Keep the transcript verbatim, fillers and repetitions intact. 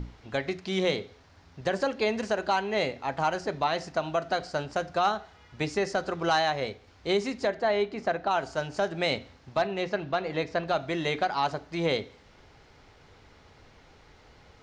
गठित की है। दरअसल केंद्र सरकार ने अठारह से बाईस सितंबर तक संसद का विशेष सत्र बुलाया है। ऐसी चर्चा है कि सरकार संसद में वन नेशन वन इलेक्शन का बिल लेकर आ सकती है।